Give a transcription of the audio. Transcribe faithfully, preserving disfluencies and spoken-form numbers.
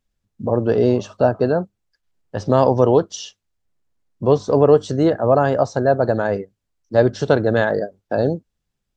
برضو ايه شفتها كده، اسمها اوفر واتش. بص اوفر واتش دي عباره عن، هي اصلا لعبه جماعيه، لعبه شوتر جماعي يعني، فاهم؟